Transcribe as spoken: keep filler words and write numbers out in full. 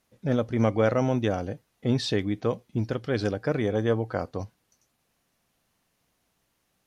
Nella prima guerra mondiale e in seguito intraprese la carriera di avvocato.